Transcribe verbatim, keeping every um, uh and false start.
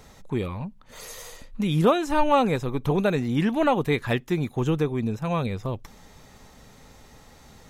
고요. 근데 이런 상황에서 더군다나 이제 일본하고 되게 갈등이 고조되고 있는 상황에서